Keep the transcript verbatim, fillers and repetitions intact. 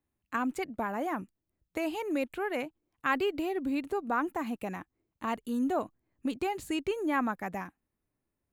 ᱟᱢ ᱪᱮᱫ ᱵᱟᱰᱟᱭᱟᱢ, ᱛᱮᱦᱮᱧ ᱢᱮᱴᱨᱳ ᱨᱮ ᱟᱹᱰᱤ ᱰᱷᱮᱨ ᱵᱷᱤᱲ ᱫᱚ ᱵᱟᱝ ᱛᱟᱦᱮᱸ ᱠᱟᱱᱟ ᱟᱨ ᱤᱧ ᱫᱚ ᱢᱤᱫᱴᱟᱝ ᱥᱤᱴᱤᱧ ᱧᱟᱢ ᱟᱠᱟᱫᱟ ᱾